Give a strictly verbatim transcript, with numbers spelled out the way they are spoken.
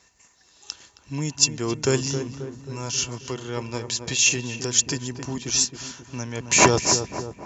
Мы тебя удалим нашего программного обеспечения, дальше ты не будешь с нами общаться.